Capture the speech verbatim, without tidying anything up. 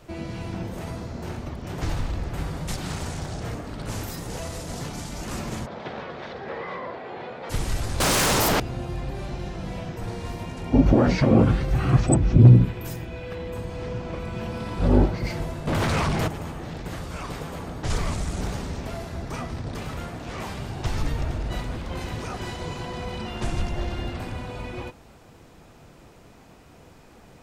Wahrscheinlich von wo?